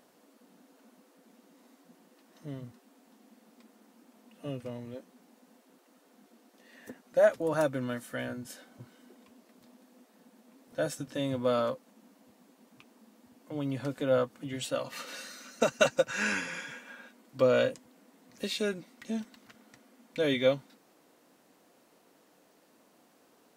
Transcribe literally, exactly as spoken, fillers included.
Hmm. Something's wrong with it. That will happen, my friends. That's the thing about when you hook it up yourself. But it should, yeah. There you go.